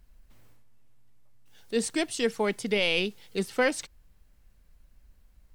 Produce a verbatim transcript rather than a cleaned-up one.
The scripture for today is First